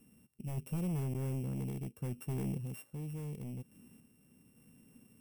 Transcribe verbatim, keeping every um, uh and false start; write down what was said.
The Academy Award-nominated cartoon has Jose and